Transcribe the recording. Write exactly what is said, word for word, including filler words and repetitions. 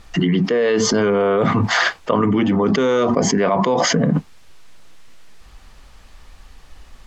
c'est les vitesses, euh, dans le bruit du moteur, passer des rapports, c'est...